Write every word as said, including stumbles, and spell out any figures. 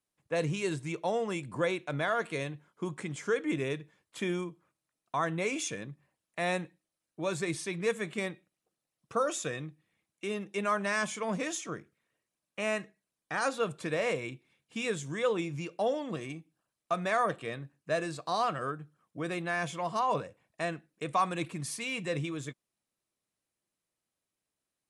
that he is the only great American who contributed to our nation and was a significant person in, in our national history. And as of today, he is really the only American that is honored with a national holiday. And if I'm going to concede that he was a